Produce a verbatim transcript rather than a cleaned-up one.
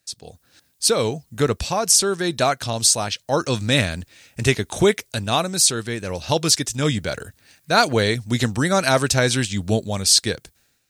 So go to podsurvey.com slash art of man and take a quick anonymous survey that will help us get to know you better. That way we can bring on advertisers you won't want to skip.